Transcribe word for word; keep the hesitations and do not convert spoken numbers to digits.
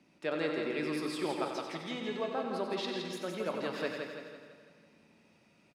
Internet et les réseaux sociaux en particulier ne doivent pas nous empêcher de distinguer leurs bienfaits.